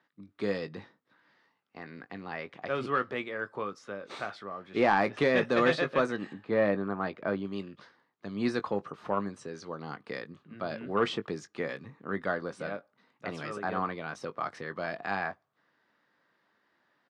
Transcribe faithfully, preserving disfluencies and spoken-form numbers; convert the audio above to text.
good. And and like I those keep, were big air quotes that Pastor Bob just yeah used. Good. The worship wasn't good, and I'm like, oh, you mean the musical performances were not good, mm-hmm. but worship is good regardless yep, of. Anyways, really I don't want to get on a soapbox here, but uh,